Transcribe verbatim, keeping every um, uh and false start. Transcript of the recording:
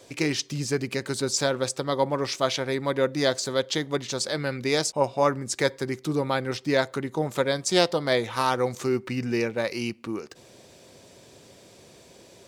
és tízedike között szervezte meg a Marosvásárhelyi Magyar Diákszövetség, vagyis az em em dé es a harminckettedik tudományos diákköri konferenciát, amely három fő pillérre épült.